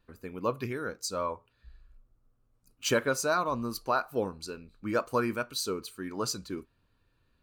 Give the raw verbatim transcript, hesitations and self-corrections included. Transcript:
everything. We'd love to hear it. So check us out on those platforms, and we got plenty of episodes for you to listen to.